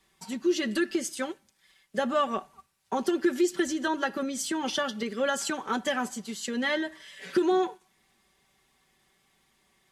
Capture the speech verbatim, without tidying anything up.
Du coup, j'ai deux questions. D'abord, en tant que vice-président de la commission en charge des relations interinstitutionnelles, comment